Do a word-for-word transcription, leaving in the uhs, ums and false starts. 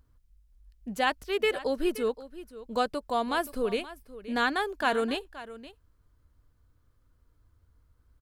যাত্রীদের অভিযোগ, গত কমাস ধরে নানান কারণে